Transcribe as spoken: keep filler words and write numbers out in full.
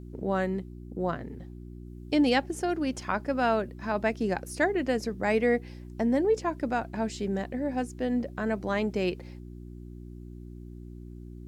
one one. In the episode, we talk about how Becky got started as a writer, and then we talk about how she met her husband on a blind date.